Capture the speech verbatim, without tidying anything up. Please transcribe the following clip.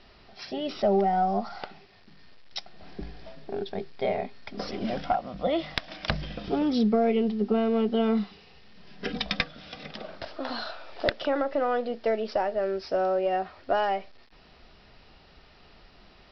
see so well. It's right there. You can see her probably. I'm just buried into the glam right there. The camera can only do thirty seconds, so yeah. Bye.